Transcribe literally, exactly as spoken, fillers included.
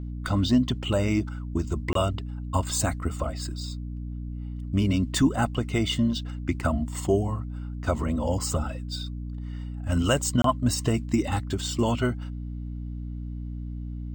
comes into play with the blood of sacrifices, meaning two applications become four, covering all sides. And let's not mistake the act of slaughter